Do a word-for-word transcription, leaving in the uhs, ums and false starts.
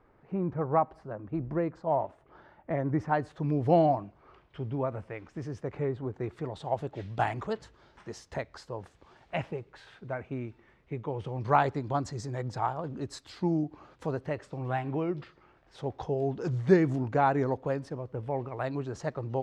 he interrupts them, he breaks off and decides to move on to do other things. This is the case with the philosophical banquet, this text of ethics that he, he goes on writing once he's in exile. It's true for the text on language, so-called De Vulgari Eloquentia, about the vulgar language, the second book